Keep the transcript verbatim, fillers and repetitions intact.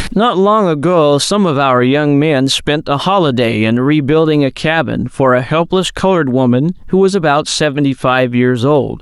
Not long ago, some of our young men spent a holiday in rebuilding a cabin for a helpless colored woman who was about seventy-five years old.